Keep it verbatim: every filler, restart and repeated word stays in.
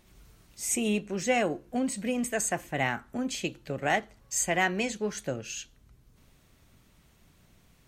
Si hi poseu uns brins de safrà un xic torrat, serà més gustós.